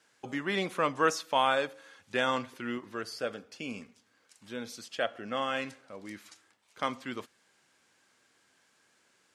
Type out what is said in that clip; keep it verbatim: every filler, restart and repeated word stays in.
We'll be reading from verse five down through verse seventeen. Genesis chapter nine, uh, we've come through the